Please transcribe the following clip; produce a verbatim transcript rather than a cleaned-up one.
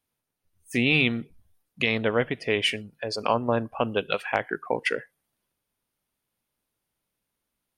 Zeem gained a reputation as an online pundit of hacker culture.